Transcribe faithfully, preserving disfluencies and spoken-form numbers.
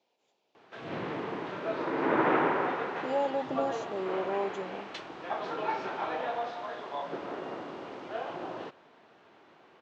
Я люблю свою родину.